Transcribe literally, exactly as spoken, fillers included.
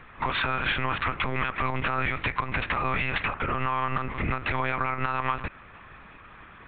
O sea, si no es porque tú me has preguntado, yo te he contestado y ya está, pero no, no, no te voy a hablar nada más de